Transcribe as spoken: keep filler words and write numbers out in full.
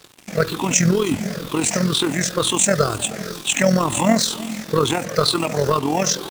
para que continue prestando serviço para a sociedade. Acho que é um avanço, o projeto que está sendo aprovado hoje.